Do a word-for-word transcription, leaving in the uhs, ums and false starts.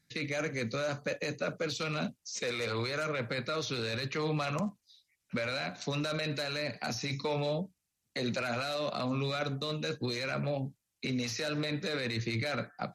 que todas estas personas se les hubiera respetado sus derechos humanos, ¿verdad?, fundamentales, así como el traslado a un lugar donde pudiéramos inicialmente verificar,